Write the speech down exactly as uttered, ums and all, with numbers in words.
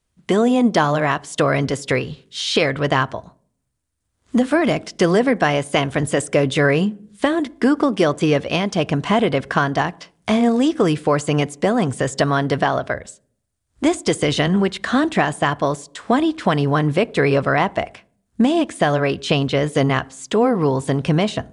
billion dollar app store industry shared with Apple. The verdict, delivered by a San Francisco jury, found Google guilty of anti-competitive conduct and illegally forcing its billing system on developers. This decision, which contrasts Apple's twenty twenty-one victory over Epic, may accelerate changes in App Store rules and commissions.